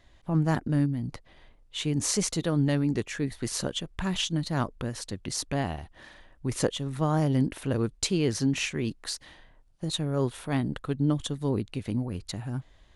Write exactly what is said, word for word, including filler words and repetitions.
From that moment, she insisted on knowing the truth with such a passionate outburst of despair, with such a violent flow of tears and shrieks, that her old friend could not avoid giving way to her.